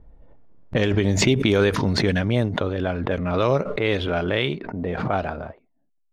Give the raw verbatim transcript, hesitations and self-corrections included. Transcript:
El principio de funcionamiento del alternador es la ley de Faraday.